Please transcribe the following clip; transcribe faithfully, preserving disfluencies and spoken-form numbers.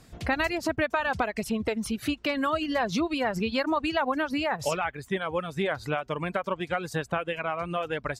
Canarias se prepara para que se intensifiquen hoy las lluvias. Guillermo Vila, buenos días. Hola, Cristina, buenos días. La tormenta tropical se está degradando a depresión.